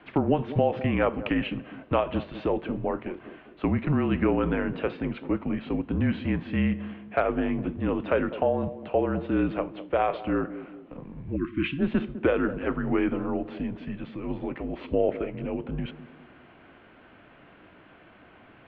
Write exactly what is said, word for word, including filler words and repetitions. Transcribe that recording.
It's for one small skiing application, not just to sell to a market. So we can really go in there and test things quickly. So with the new C N C having the, you know, the tighter tol tolerances, how it's faster, um, more efficient, it's just better in every way than our old C N C. Just it was like a little small thing, you know, with the new.